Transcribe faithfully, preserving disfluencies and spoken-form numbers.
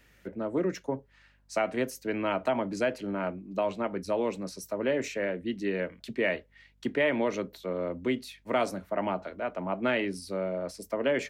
на выручку. Соответственно, там обязательно должна быть заложена составляющая в виде кей пи ай. кей пи ай может быть в разных форматах. Да? Там одна из составляющих